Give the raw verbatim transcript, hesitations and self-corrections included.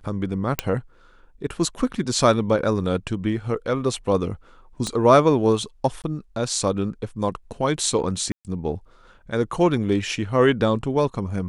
Pamela met her, it was quickly decided by Eleanor to be her eldest brother, whose arrival was often as sudden, if not quite so unseasonable, and accordingly she hurried down to welcome him.